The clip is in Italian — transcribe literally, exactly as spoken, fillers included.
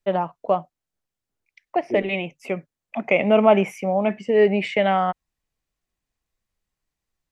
e l'acqua. Questo è Sì. l'inizio. Ok, normalissimo, un episodio di scena